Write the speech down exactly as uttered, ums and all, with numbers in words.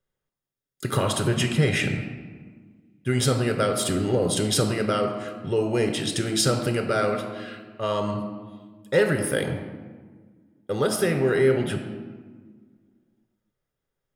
the cost of education, doing something about student loans, doing something about low wages, doing something about um, everything. Unless they were able to